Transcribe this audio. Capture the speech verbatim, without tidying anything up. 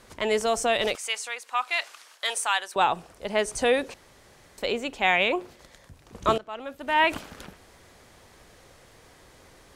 And there's also an accessories pocket inside as well. It has two for easy carrying on the bottom of the bag.